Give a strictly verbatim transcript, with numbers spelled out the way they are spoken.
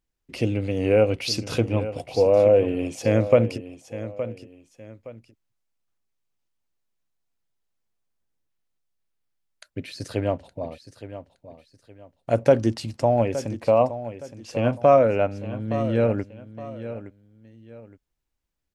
qui est le meilleur et tu sais très bien pourquoi. Et c'est un fan qui. Mais tu sais très bien pourquoi. Attaque des Titans et S N K, c'est même pas la meilleure, le